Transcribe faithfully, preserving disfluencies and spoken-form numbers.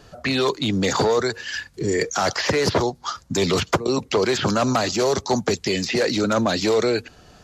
rápido y mejor eh, acceso de los productores, una mayor competencia y una mayor